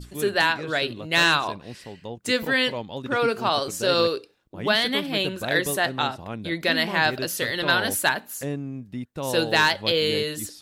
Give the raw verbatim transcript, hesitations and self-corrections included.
to that right now. Different protocols. So when hangs are set up, you're going to have a certain amount of sets. So that is